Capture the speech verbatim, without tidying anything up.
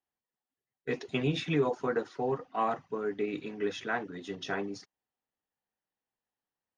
It initially offered a four hour per day English language and Chinese